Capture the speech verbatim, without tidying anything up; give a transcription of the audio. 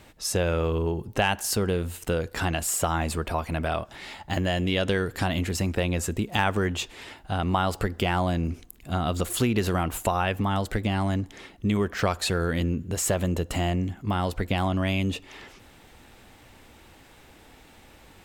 So that's sort of the kind of size we're talking about. And then the other kind of interesting thing is that the average uh, miles per gallon uh, of the fleet is around five miles per gallon. Newer trucks are in the seven to ten miles per gallon range.